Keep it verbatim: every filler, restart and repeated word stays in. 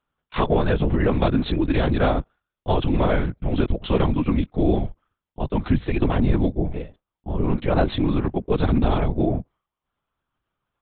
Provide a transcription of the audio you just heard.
학원에서 훈련받은 친구들이 아니라 어, 정말 평소에 독서량도 좀 있고 어떤 글쓰기도 많이 해보고 네. 어, 이런 뛰어난 친구들을 뽑고자 한다라고